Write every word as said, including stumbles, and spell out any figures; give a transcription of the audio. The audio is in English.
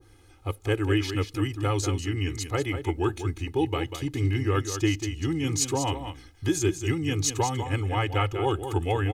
A federation of three thousand unions fighting for working people by keeping New York State union strong. Visit union strong N Y dot org for more information.